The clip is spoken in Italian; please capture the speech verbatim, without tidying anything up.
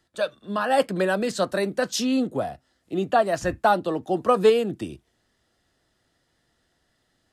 Cioè, Malek me l'ha messo a trentacinque, in Italia a settanta lo compro a venti.